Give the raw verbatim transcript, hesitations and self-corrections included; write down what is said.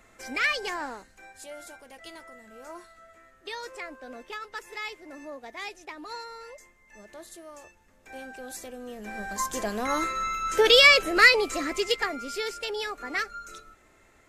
しないよ。就職できなくなるよ。りょうちゃんとのキャンパスライフの方が大事だもん。私は勉強してるみゆの方が好きだな。とりあえず毎日はちじかん自習してみようかな。